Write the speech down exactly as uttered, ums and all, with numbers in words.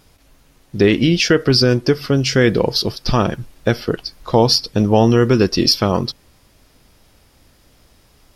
They each represent different trade-offs of time, effort, cost, and vulnerabilities found.